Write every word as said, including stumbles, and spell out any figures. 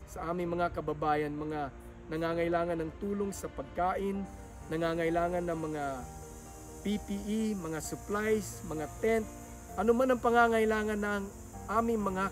sa aming mga kababayan, mga nangangailangan ng tulong sa pagkain, nangangailangan ng mga P P E, mga supplies, mga tent, ano man ang pangangailangan ng aming mga